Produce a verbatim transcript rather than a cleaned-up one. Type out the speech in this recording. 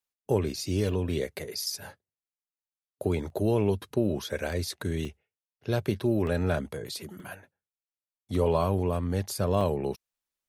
oli sielu liekeissä. Kuin kuollut puu se räiskyi läpi tuulen lämpöisimmän. Jo laula metsälaulu